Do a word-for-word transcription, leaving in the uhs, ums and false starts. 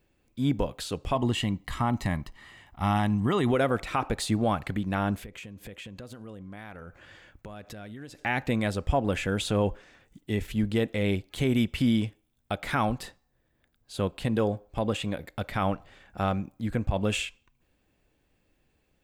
ebooks, so publishing content on really whatever topics you want. It could be nonfiction, fiction, doesn't really matter. But uh, you're just acting as a publisher. So if you get a K D P account, so Kindle publishing account, um, you can publish